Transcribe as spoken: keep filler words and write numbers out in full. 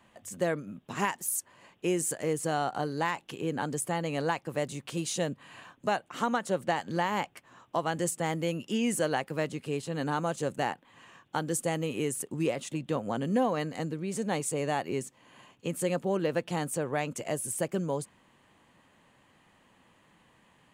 there perhaps is is a, a lack in understanding, a lack of education. But how much of that lack of understanding is a lack of education, and how much of that understanding is we actually don't want to know? And and the reason I say that is, in Singapore, liver cancer ranked as the second most